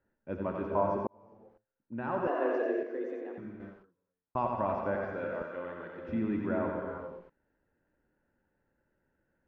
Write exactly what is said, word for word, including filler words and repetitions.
as much as possible. Now that there's an increasing number of top prospects that are going like the G League route,